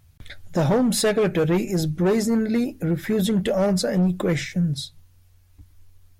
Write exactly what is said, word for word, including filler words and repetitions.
The Home Secretary is brazenly refusing to answer any questions.